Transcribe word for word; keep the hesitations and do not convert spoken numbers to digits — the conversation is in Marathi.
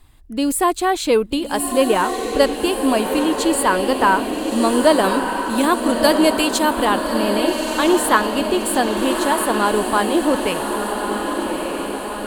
दिवसाच्या शेवटी असलेल्या प्रत्येक मैफिलीची सांगता मंगलम् ह्या कृतज्ञतेच्या प्रार्थनेने आणि सांगीतिक संध्येच्या समारोपाने होते.